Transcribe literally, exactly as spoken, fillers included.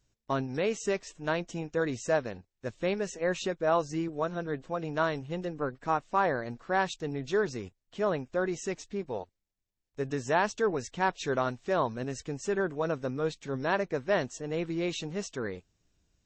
On May sixth nineteen thirty-seven, the famous airship L Z one twenty-nine Hindenburg caught fire and crashed in New Jersey, killing thirty-six people. The disaster was captured on film and is considered one of the most dramatic events in aviation history.